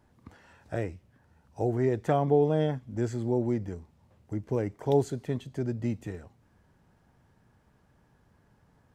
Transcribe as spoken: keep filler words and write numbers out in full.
Hey, over here at Tomboland, this is what we do. We pay close attention to the detail.